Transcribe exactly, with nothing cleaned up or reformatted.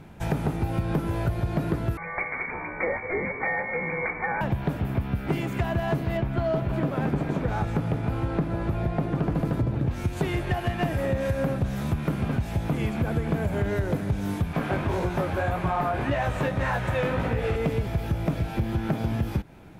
He's got a little too much trust. She's nothing to him, he's nothing to her, and both of them are less than that to me.